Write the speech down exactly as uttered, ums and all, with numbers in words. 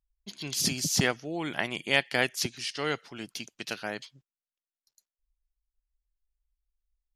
Könnten Sie sehr wohl eine ehrgeizige Steuerpolitik betreiben.